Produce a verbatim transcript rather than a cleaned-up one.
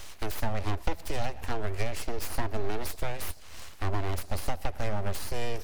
And so we have fifty-eight congregations, seven ministries, and we specifically oversee